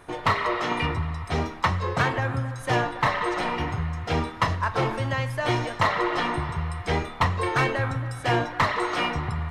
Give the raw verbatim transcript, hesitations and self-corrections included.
and the roots of culture. I come for nice of you and the roots of